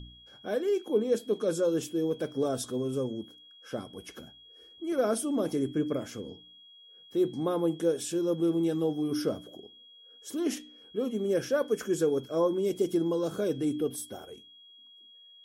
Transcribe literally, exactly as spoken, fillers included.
Алейку лестно казалось, что его так ласково зовут Шапочка. Не раз у матери припрашивал. Ты б, мамонька, шила бы мне новую шапку. Слышь, люди меня Шапочкой зовут, а у меня тятин Малахай, да и тот старый.